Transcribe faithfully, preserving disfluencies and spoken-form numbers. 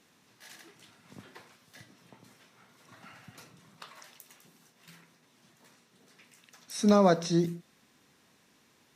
すなわち